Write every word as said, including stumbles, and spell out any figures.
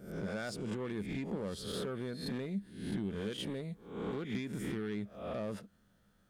The vast majority of people are subservient to me, to enrich me, would be the theory of